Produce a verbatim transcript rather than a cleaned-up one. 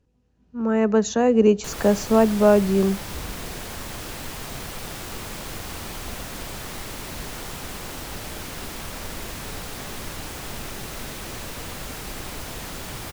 моя большая греческая свадьба один